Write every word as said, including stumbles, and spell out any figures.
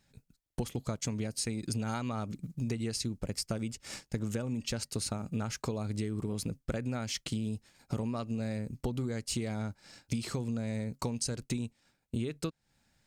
poslucháčom viacej známa a vedia si ju predstaviť, tak veľmi často sa na školách dejú rôzne prednášky, hromadné podujatia, výchovné koncerty. Je to